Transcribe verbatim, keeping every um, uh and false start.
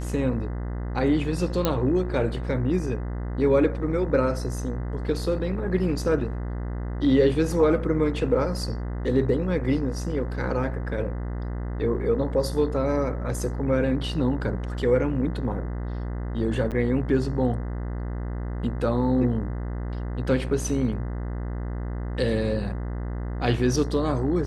Sendo. Aí às vezes eu tô na rua, cara, de camisa, e eu olho pro meu braço, assim, porque eu sou bem magrinho, sabe? E às vezes eu olho pro meu antebraço, ele é bem magrinho, assim, eu, caraca, cara, eu, eu não posso voltar a ser como eu era antes, não, cara, porque eu era muito magro. E eu já ganhei um peso bom. Então, então tipo assim, é, às vezes eu tô na rua,